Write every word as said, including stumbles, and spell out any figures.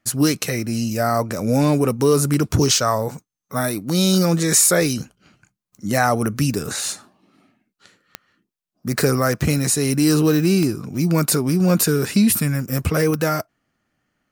It's with K D, y'all. Got one with a buzzer beater push off. Like, we ain't gonna just say y'all would have beat us. Because like Penny said, it is what it is. We went to we went to Houston and, and played without